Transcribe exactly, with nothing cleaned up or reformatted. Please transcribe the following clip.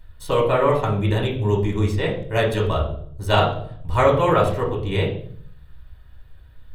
চৰকাৰৰ সাংবিধানিক মুৰব্বী হৈছে ৰাজ্যপাল, যাক ভাৰতৰ ৰাষ্ট্ৰপতিয়ে